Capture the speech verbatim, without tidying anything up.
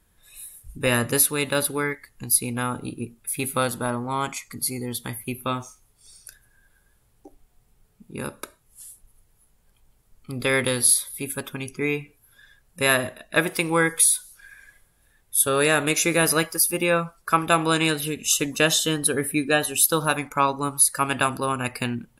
But yeah, this way does work. And see now FIFA is about to launch. You can see there's my FIFA. Yep. And there it is, FIFA twenty-three. But yeah, everything works. So yeah, make sure you guys like this video. Comment down below any other suggestions, or if you guys are still having problems, comment down below and I can